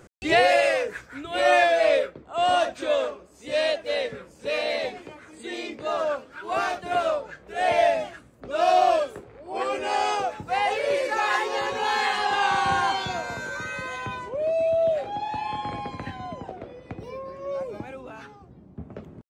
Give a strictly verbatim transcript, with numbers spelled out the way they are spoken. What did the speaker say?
diez, nueve, ocho, siete, seis, cinco, cuatro, tres, dos, uno. ¡Feliz Año Nuevo! A comer uva.